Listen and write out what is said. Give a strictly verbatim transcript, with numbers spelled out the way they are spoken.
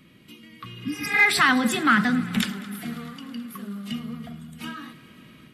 这是闪我进马灯。